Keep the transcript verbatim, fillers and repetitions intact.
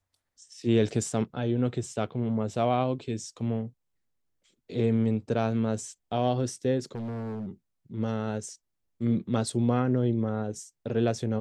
Sí, el que está, hay uno que está como más abajo, que es como, eh, mientras más abajo estés, como más, m- más humano y más relacionado